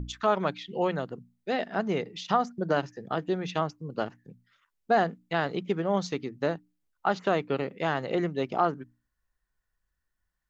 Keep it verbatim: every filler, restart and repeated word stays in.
çıkarmak için oynadım. Ve hani şans mı dersin, acemi şanslı mı dersin? Ben yani iki bin on sekizde aşağı yukarı yani elimdeki az bir